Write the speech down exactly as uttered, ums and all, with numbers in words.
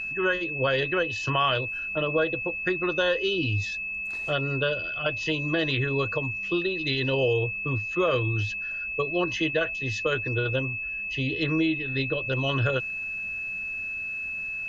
great way, a great smile, and a way to put people at their ease. And uh, I'd seen many who were completely in awe, who froze, but once she'd actually spoken to them, she immediately got them on her